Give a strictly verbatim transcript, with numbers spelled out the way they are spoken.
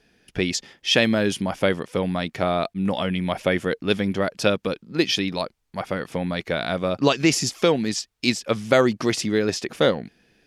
piece. Shameo's my favourite filmmaker, not only my favourite living director, but literally like my favourite filmmaker ever. Like this is film is is a very gritty, realistic film.